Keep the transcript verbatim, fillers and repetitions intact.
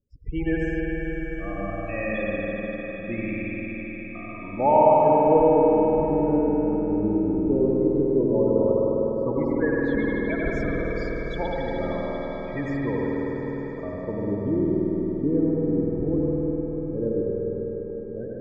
penis, uh, and the uh, law enforcement will go into so we spent two episodes talking about his story, uh, from the review, Jim,